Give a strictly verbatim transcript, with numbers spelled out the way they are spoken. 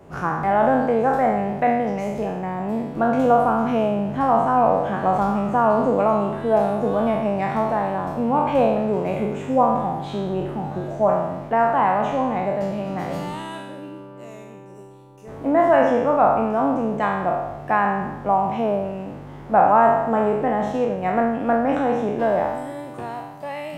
ค่ะแล้วดนตรีก็เป็นเป็นหนึ่งในเสียงนั้นบางทีเราฟังเพลงถ้าเราเศร้าเราหากเราฟังเพลงเศร้ารู้สึกว่าเรามีเพื่อนรู้สึกว่าเนี่ยเพลงนี้เข้าใจเราคิดว่าเพลงมันอยู่ในทุกช่วงของชีวิตของทุกคนแล้วแต่ว่าช่วงไหนจะเป็นเพลงไหนไม่เคยคิดว่าแบบอิมต้องจริงจังกับการร้องเพลงแบบว่ามายึดเป็นอาชีพอย่างเงี้ยมันมันไม่เคยคิดเลยอะ